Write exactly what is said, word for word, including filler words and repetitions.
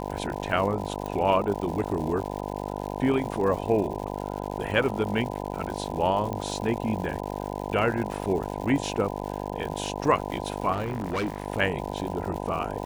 as her talons clawed at the wickerwork, feeling for a hold. The head of the mink, on its long, snaky neck, darted forth, reached up, and struck its fine white fangs into her thigh.